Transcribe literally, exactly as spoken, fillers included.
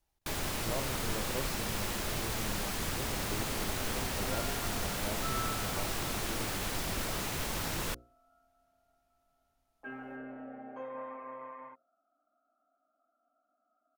Главный вопрос